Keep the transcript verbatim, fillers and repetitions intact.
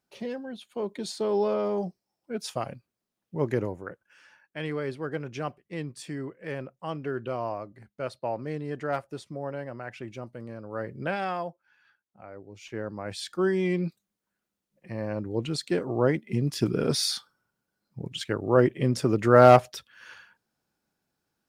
Camera's focus so low. It's fine. We'll get over it. Anyways, we're going to jump into an underdog Best Ball Mania draft this morning. I'm actually jumping in right now. I will share my screen and we'll just get right into this. We'll just get right into the draft.